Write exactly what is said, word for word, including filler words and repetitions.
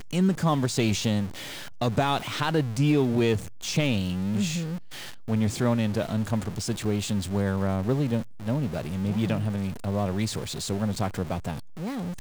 in the conversation about how to deal with change mm-hmm. when you're thrown into uncomfortable situations where uh, really don't know anybody and maybe yeah. you don't have any a lot of resources. So we're going to talk to her about that. Yeah.